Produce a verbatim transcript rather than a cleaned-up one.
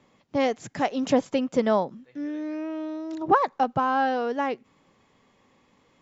That's quite interesting to know. Mm, what about like